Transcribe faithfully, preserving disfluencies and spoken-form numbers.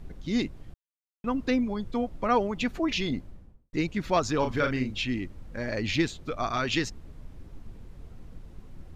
aqui, não tem muito para onde fugir. Tem que fazer, obviamente, é, gest... a gestão